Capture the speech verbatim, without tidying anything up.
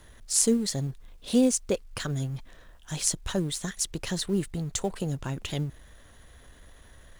"Susan, here's Dick coming. I suppose that's because we've been talking about him."